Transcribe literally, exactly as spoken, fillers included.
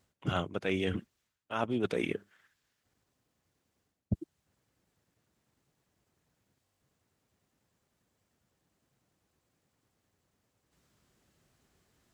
हाँ बताइए, आप ही बताइए।